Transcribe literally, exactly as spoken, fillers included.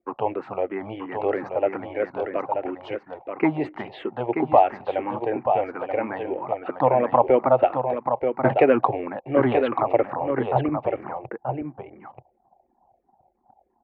rotonda sulla via Emilia, ed ora installata all'ingresso del Parco Bucci, che egli stesso deve occuparsi della manutenzione della gran aiuola attorno alla propria opera d'arte, perché dal comune non riescono a fare fronte all'impegno.